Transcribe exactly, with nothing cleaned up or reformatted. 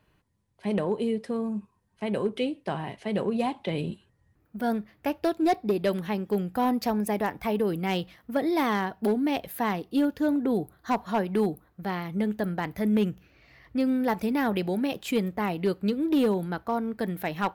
phải đủ yêu thương, phải đủ trí tuệ, phải đủ giá trị. Vâng, cách tốt nhất để đồng hành cùng con trong giai đoạn thay đổi này vẫn là bố mẹ phải yêu thương đủ, học hỏi đủ và nâng tầm bản thân mình. Nhưng làm thế nào để bố mẹ truyền tải được những điều mà con cần phải học